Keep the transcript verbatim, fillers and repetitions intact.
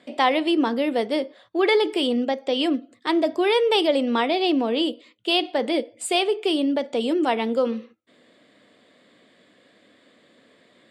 தழுவி மகிழ்வது உடலுக்கு இன்பத்தையும் அந்த குழந்தைகளின் மழலை மொழி கேட்பது செவிக்கு இன்பத்தையும் வழங்கும்.